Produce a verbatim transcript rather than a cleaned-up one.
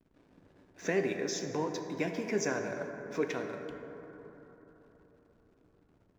Thaddeus bought Yakikazana for Chana.